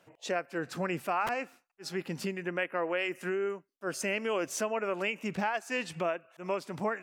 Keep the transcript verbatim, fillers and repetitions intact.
chapter twenty-five. As we continue to make our way through First Samuel, it's somewhat of a lengthy passage, but the most important